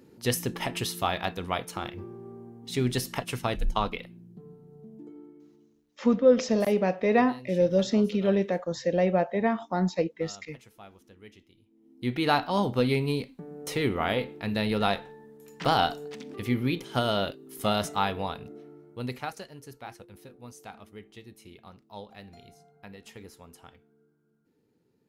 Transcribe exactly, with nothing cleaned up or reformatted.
just to petrify at the right time. She would just petrify the target. Futbol zelai batera edo dozein kiroletako zelai batera joan zaitezke. You'd be like, oh, but you need two, right? And then you're like, but if you read her first I one, when the caster enters battle, inflict one stat of rigidity on all enemies, and it triggers one time.